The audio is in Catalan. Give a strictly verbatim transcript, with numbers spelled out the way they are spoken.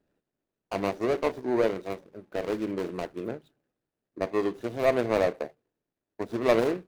A mesura que els governs encarreguin més màquines, la producció serà més barata, possiblement